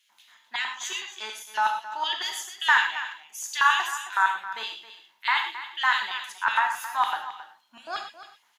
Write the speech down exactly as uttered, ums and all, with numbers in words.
Neptune is the coldest planet. Stars are big and planets are small. Moon